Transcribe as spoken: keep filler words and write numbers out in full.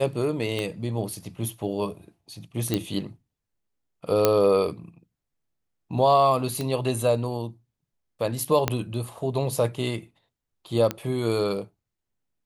Un peu, mais, mais bon, c'était plus pour, euh, c'était plus les films. Euh, Moi, Le Seigneur des Anneaux, enfin, l'histoire de, de Frodon Sake qui a pu, euh,